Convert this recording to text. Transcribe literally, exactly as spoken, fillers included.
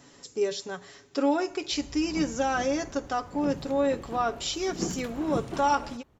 Успешно. Тройка, четыре за. Это такое троек вообще всего так.